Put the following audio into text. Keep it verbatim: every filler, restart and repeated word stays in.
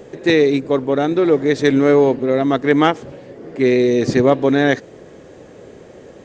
Este, incorporando lo que es el nuevo programa CREMAF que se va a poner